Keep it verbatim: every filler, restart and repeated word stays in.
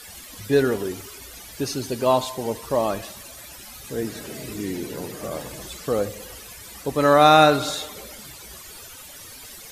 bitterly. This is the gospel of Christ. Praise to you, O Christ. Let's pray. Open our eyes